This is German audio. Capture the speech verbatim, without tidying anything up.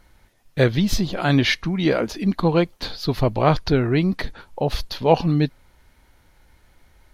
Erwies sich eine Studie als inkorrekt, so verbrachte Rink oft Wochen mit